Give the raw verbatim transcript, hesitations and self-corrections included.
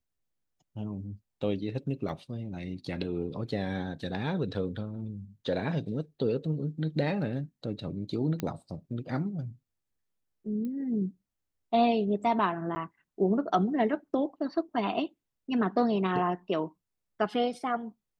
Không, tôi chỉ thích nước lọc với lại trà đường, ổ trà trà đá bình thường thôi. Trà đá thì cũng ít, tôi ít uống nước đá nữa, tôi chọn chỉ uống nước lọc hoặc nước ấm thôi. Ừm. Ê, người ta bảo rằng là uống nước ấm là rất tốt cho sức khỏe. Nhưng mà tôi ngày nào là kiểu cà phê xong